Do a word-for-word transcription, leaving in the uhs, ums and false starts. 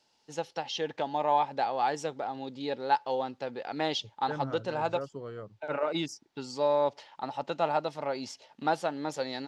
عايز أفتح شركة مرّة واحدة أو عايز أبقى مدير، لأ هو أنت ب ماشي أنا تقسّمها حطيت لأجزاء الهدف صغيّرة. الرئيسي، بالضبط، أنا حطيتها الهدف الرئيسي، مثلًا، مثلًا يعني